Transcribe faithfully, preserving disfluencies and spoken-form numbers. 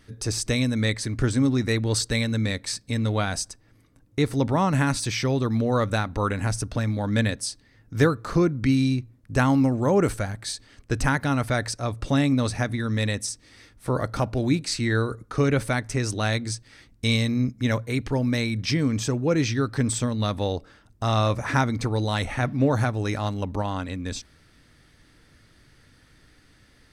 to stay in the mix, and presumably they will stay in the mix in the West. If LeBron has to shoulder more of that burden, has to play more minutes, there could be down the road effects. The tack-on effects of playing those heavier minutes for a couple weeks here could affect his legs in, you know, April, May, June. So what is your concern level of having to rely he- more heavily on LeBron in this?